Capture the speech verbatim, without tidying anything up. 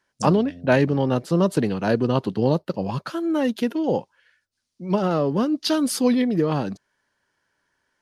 あのね、ライブの夏祭りのライブの後どうなったかわかんないけど、まあ、ワンチャンそういう意味では